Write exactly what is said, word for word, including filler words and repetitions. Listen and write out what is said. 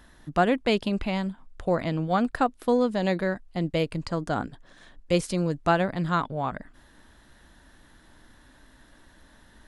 Buttered baking pan, pour in one cupful of vinegar and bake until done, basting with butter and hot water.